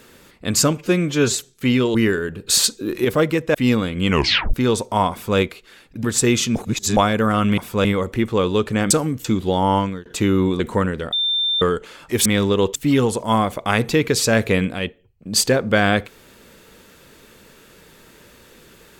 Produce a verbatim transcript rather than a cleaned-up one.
and something just feels weird. If I get that feeling, you know, feels off, like conversation is quiet around me, or people are looking at me something too long or too the corner of their eye, or if me a little feels off, I take a second, I step back,